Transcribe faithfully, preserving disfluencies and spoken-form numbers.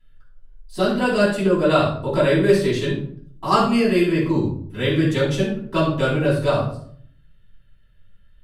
సంత్రాగాచ్చిలో గల ఒక railway station ఆగ్నేయ రైల్వేకు రైల్వే జంక్షన్ కమ్ టెర్మినస్గా